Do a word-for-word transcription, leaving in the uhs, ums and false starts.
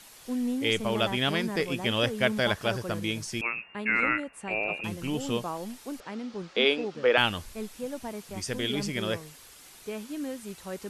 eh, paulatinamente y que no descarta que las clases también siguen incluso en verano. Dice Pierluisi que no descarta. Der Himmel sieht heute